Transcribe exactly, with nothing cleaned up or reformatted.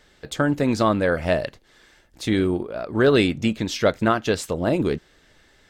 turn things on their head, to uh, really deconstruct not just the language,